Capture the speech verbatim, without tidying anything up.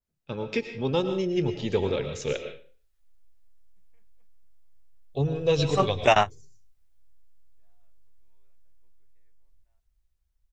あの、結構もう何人にも聞いたことあります、それ。同じことそ考えてまっか。す。